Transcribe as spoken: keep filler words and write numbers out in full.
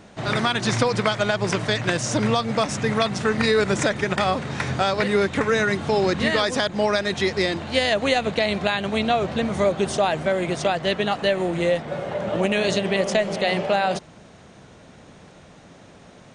And the manager's talked about the levels of fitness. Some lung-busting runs from you in the second half uh, when you were careering forward. You yeah, guys well, had more energy at the end. Yeah, we have a game plan, and we know Plymouth are a good side, very good side. They've been up there all year, and we knew it was going to be a tense game. Players